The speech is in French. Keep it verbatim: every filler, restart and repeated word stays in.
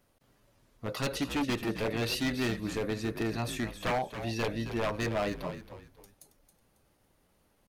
Votre attitude était agressive et vous avez été insultant vis-à-vis d'Hervé Mariton.